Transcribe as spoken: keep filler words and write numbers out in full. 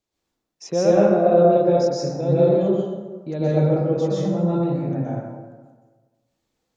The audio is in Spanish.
Se ha dado a hábitats secundarios y a la participación humana en general.